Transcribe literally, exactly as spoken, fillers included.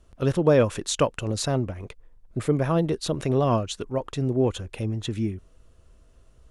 A little way off it stopped on a sandbank, and from behind it something large that rocked in the water came into view.